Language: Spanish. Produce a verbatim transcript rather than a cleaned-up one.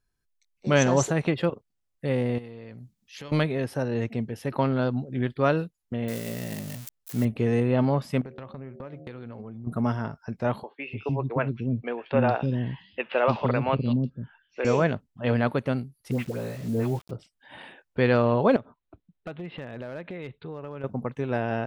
Es Bueno, vos así. sabés que yo, eh, yo me, o sea, desde que empecé con la mu- virtual, me, me quedé, digamos, siempre trabajando virtual y quiero que no volví nunca más a- al trabajo físico porque, bueno, me gustó la, el trabajo remoto. Pero Sí, bueno, es una cuestión siempre de, de gustos. Pero bueno, Patricia, la verdad que estuvo re bueno compartir la,